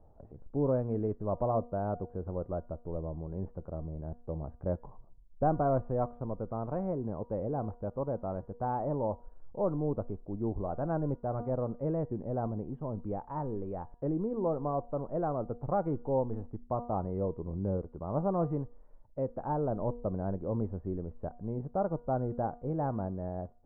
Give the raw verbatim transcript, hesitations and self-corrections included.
siis puurojengiin liittyvää palautetta ja ajatuksia sä voit laittaa tulemaan mun Instagramiin at Tomas Greco. Tämän päivässä jaksossa otetaan rehellinen ote elämästä ja todetaan, että tää elo on muutakin kuin juhlaa. Tänään nimittäin mä kerron eletyn elämäni isoimpia älliä. Eli milloin mä oon ottanut elämältä tragikoomisesti pataan ja joutunut nöyrtymään. Mä sanoisin, että ällän ottaminen ainakin omissa silmissä, niin se tarkoittaa niitä elämän